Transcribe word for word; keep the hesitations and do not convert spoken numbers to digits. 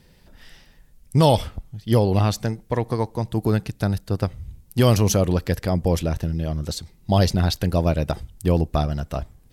No, joulunahan sitten porukka kokoontuu kuitenkin tänne tuota Joensuun seudulle, ketkä on pois lähtenyt, niin on tässä mais nähdä sitten kavereita joulupäivänä tai